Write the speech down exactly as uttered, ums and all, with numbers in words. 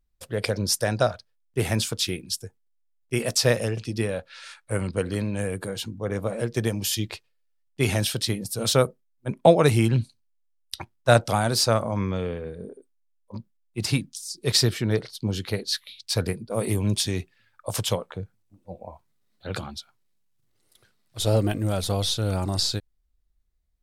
bliver kaldt en standard, det er hans fortjeneste. Det er at tage alle de der øh, Berlin, øh, whatever, alt det der musik, det er hans fortjeneste. Og så, men over det hele, der drejer det sig om, øh, om et helt exceptionelt musikalsk talent og evnen til at fortolke over alle grænser. Og så havde man jo altså også, Anders,